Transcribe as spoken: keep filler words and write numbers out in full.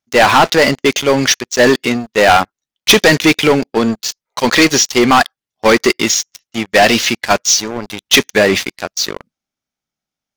der Hardwareentwicklung, speziell in der Chipentwicklung, und konkretes Thema heute ist die Verifikation, die Chip-Verifikation.